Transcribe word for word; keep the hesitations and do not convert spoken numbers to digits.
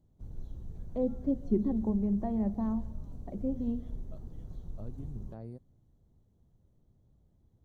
Ê, thế chiến thần cồn miền Tây là sao? Tại thế gì? Ở, ở dưới miền Tây á,